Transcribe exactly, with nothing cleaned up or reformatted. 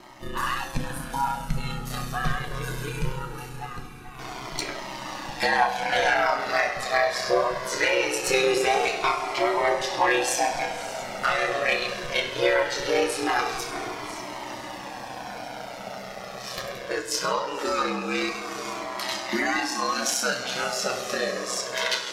Today is Tuesday, October twenty-second. I'm Ray, and here are today's announcements. It's homecoming week. Here's Alyssa Joseph Davis.